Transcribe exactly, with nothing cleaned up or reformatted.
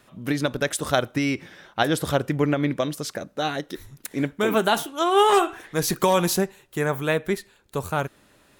βρεις να πετάξεις το χαρτί, αλλιώς το χαρτί μπορεί να μείνει πάνω στα σκατά. Και είναι πολύ... φαντάσου, να σηκώνεσαι και να βλέπεις το χαρτί